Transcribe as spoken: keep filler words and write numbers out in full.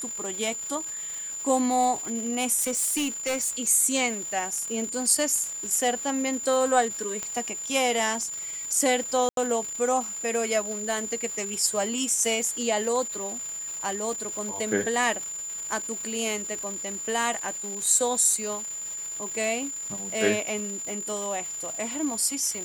tu proyecto como necesites y sientas, y entonces ser también todo lo altruista que quieras, ser todo lo próspero y abundante que te visualices, y al otro, al otro, contemplar okay. a tu cliente, contemplar a tu socio, ¿ok? okay. Eh, en, en todo esto. Es hermosísimo.